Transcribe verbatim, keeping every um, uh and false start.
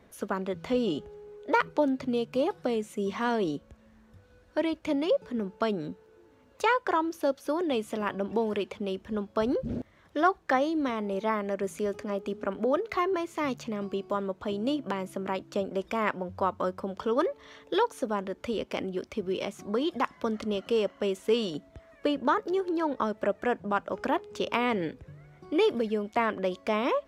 สวรรค์ที่ดักปนทเนเก็บไปสีเฮยริทนีพนมเปญเจ้ากรมเสิร์ฟซูในสละดมบงริทนีพนมเปญลกไกมาในร้านนรสิลทั้งไงตีประบุนค่ายไม่ใส่ชนามปีปอนมาเพยนี่บานสำหรับเจนเดกาบังกอบเอาคมคลุ้นโลกสวรรค์ที่กันอยู่ทีวีเอสบีดักปนทเนเก็บไปสีปีบอสยุยงเอาประพฤติบอดอกรัดเจอันนี่บยงตามเดกา